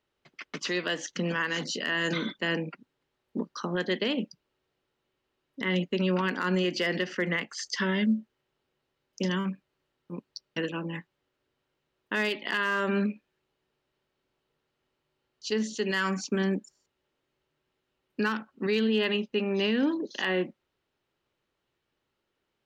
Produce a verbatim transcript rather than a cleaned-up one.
the three of us can manage, and then we'll call it a day. Anything you want on the agenda for next time, you know, get it on there. All right. Um, just announcements. Not really anything new. I